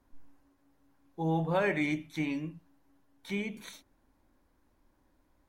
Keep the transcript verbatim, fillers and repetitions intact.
Overreaching cheats.